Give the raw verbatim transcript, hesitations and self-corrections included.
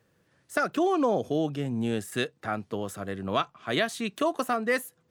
さあ今日の方言ニュース担当されるのは林京子さんです。